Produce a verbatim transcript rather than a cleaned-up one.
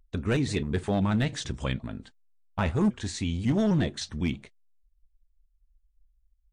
the grazing before my next appointment. I hope to see you all next week.